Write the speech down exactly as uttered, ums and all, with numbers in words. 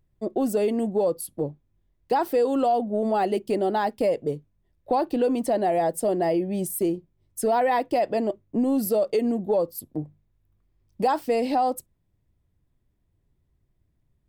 ụzọ Enugu-Otukpor, gafee ụlọọgwụ Ụmụaleke nọ n'aka ekpe, kwọọ kilomita narị atọ na iri ise, tụgharịa aka ekpe n'ụzọ Enugu-Otukpor, gafee Health